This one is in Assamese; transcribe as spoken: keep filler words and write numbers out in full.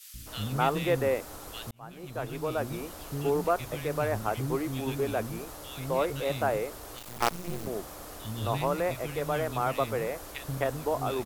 নালগে দে পানী কাঢ়িব লাগি কৰবাত একেবাৰে হাত ভৰি পূৰ্বে লাগি তই এটায়ে আপনি মোক নহলে একেবাৰে মাৰ বাপেৰে খেদব আৰু